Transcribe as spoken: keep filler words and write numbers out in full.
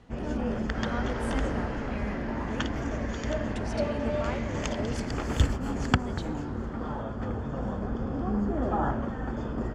Muhammad said about preparing a great book, which was to be the Bible of those who follow his religion.